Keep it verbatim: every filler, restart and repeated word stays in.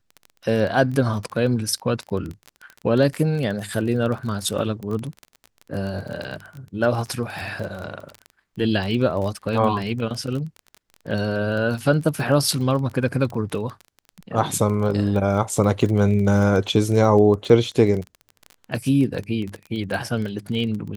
آه، قد ما هتقيم السكواد كله. ولكن يعني خلينا نروح مع سؤالك برضو. آه، لو هتروح آه، للعيبة أو هتقيم اه، اللعيبة مثلا، آه، فأنت في حراسة المرمى كده كده كورتوا يعني. احسن من ال- آه، احسن اكيد من آه، تشيزني او تشيرشتيجن. أكيد أكيد أكيد أحسن من الاتنين دول.